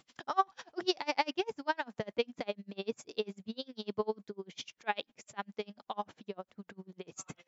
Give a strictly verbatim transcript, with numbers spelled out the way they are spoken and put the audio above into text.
Oh, okay. I, I guess one of the things I miss is being able to strike something off your to do list.